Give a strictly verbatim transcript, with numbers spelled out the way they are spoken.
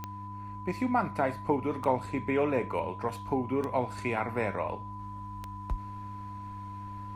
Beth yw mantais powdwr golchi biolegol dros powdwr olchi arferol?